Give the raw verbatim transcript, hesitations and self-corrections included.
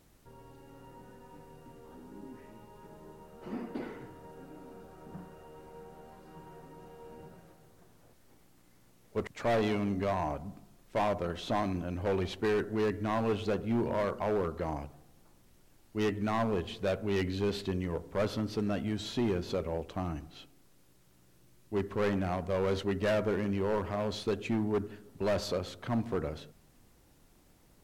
O triune God, Father, Son, and Holy Spirit, we acknowledge that you are our God. We acknowledge that we exist in your presence and that you see us at all times. We pray now, though, as we gather in your house, that you would bless us, comfort us,